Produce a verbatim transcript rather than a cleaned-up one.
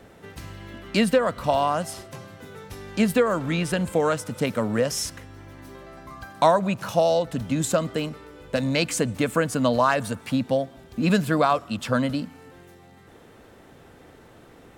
Is there a cause? Is there a reason for us to take a risk? Are we called to do something that makes a difference in the lives of people, even throughout eternity?